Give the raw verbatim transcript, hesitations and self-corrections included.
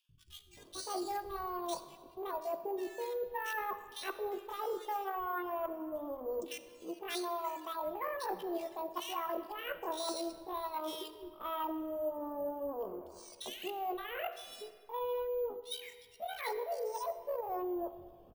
Vogliono meglio più di tempo a più tempo diciamo bello, quindi senza pioggia, probabilmente um, più là, um, però devo dire che